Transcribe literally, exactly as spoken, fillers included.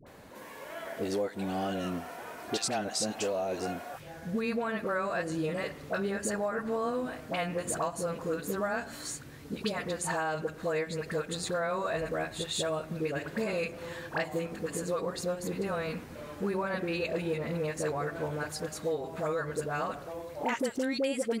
is working on and just kind of centralizing. We want to grow as a unit of U S A Water Polo, and this also includes the refs. You can't just have the players and the coaches grow and the refs just show up and be like, okay, I think that this is what we're supposed to be doing. We want to be a unit in U S A Water Polo, and that's what this whole program is about. After three days of